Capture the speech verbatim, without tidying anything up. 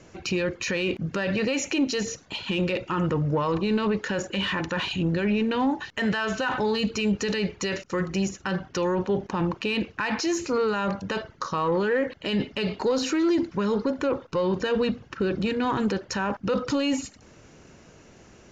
to your tray, but you guys can just hang it on the wall, you know, because it had the hanger, you know. And that's the only thing that I did for this adorable pumpkin. I just love the color and it goes really well with the bow that we put, you know, on the top. But please